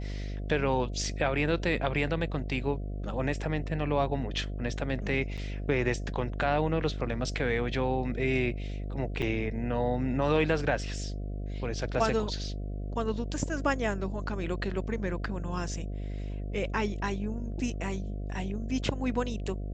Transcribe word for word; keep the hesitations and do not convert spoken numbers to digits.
pero si- abriéndote, abriéndome contigo, honestamente no lo hago mucho. Honestamente, eh, des- con cada uno de los problemas que veo, yo eh, como que no, no doy las gracias por esa clase de Cuando, cosas. cuando tú te estés bañando, Juan Camilo, que es lo primero que uno hace, eh, hay, hay un, di- hay, hay un dicho muy bonito